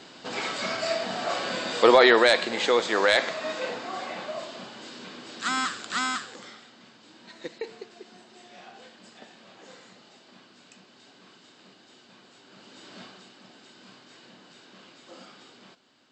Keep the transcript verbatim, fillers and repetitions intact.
What about your rack? Can you show us your rack?